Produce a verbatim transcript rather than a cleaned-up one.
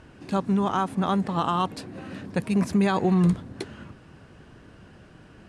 Ich glaube nur auf eine andere Art. Da ging es mehr um